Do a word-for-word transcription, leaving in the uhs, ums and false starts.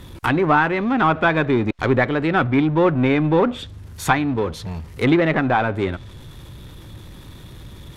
අනිවාර්යයෙන්ම නවත්වා ගත යුතුයි. අපි දැකලා තියෙනවා Billboard, name boards, sign boards එලි වෙනකන් දාලා තියෙනවා.